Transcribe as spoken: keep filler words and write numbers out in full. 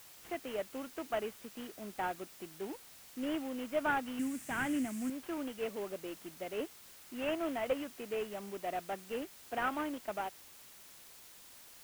ಸುರಕ್ಷತೆಯ ತುರ್ತು ಪರಿಸ್ಥಿತಿ ಉಂಟಾಗುತ್ತಿದ್ದು ನೀವು ನಿಜವಾಗಿಯೂ ಸಾಲಿನ ಮುಂಚೂಣಿಗೆ ಹೋಗಬೇಕಿದ್ದರೆ ಏನು ನಡೆಯುತ್ತಿದೆ ಎಂಬುದರ ಬಗ್ಗೆ ಪ್ರಾಮಾಣಿಕವಾಗಿ